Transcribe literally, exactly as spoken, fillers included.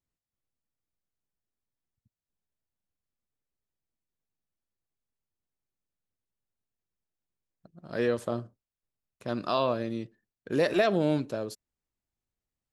ايوه فاهم. كان اه يعني ل- لعبه ممتع بس.